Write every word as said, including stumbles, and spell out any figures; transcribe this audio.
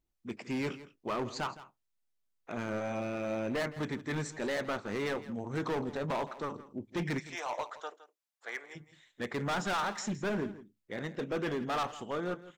بكتير واوسع. آه لعبة التنس كلعبة فهي مرهقة ومتعبة أكتر وبتجري فيها أكتر، فاهمني؟ لكن مثلا عكس البادل، يعني أنت البادل الملعب صغير